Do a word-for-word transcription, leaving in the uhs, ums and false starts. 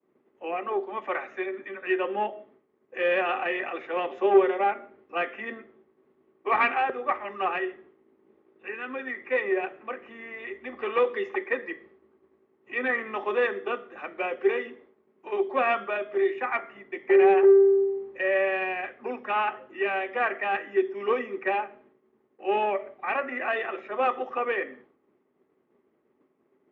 oo anagu kuma faraxsanin in ciidamo ee ay al-shabaab soo weeraraan laakiin waxaan aad uga xunnahay ciidamadii Kenya markii dhibka loo geystay kadib inay noqdeen dad hambaabiray oo ku hambaabiray shacabkii deganaa ee dhulka iyo gaarka iyo tuulooyinka oo caradii ay al-shabaab u qabeen